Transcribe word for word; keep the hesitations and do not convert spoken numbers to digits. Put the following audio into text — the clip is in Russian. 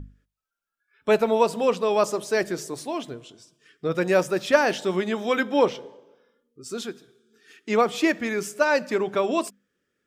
Поэтому, возможно, у вас обстоятельства сложные в жизни, но это не означает, что вы не в воле Божьей. Вы слышите? И вообще перестаньте руководствоваться